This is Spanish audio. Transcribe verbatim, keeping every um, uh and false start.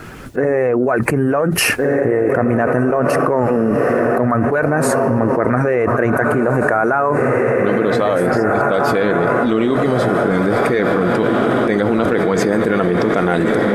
Eh, walking lunge, eh, caminata en lunge con, con mancuernas, con mancuernas de treinta kilos de cada lado. No, pero sabes, está chévere. Lo único que me sorprende es que de pronto tengas una frecuencia de entrenamiento tan alta.